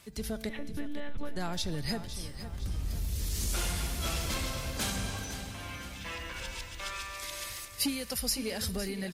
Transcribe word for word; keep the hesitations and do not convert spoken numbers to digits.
اتفاقية داعش الإرهابي. في تفاصيل أخبارنا